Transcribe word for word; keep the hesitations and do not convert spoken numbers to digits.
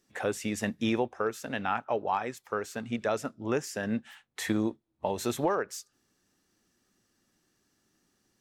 because he's an evil person and not a wise person, he doesn't listen to Moses' words.